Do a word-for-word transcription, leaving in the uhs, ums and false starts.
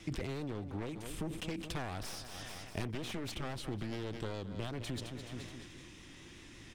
annual Great Fruitcake Toss, and this year's toss will be at uh, Manitou